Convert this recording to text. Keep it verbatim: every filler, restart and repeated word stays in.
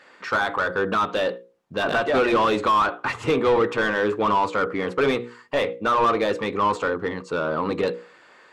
track record. Not that that that's yeah, really yeah. all he's got. I think over Turner is one All-Star appearance. But I mean, hey, not a lot of guys make an All-Star appearance. Uh, only get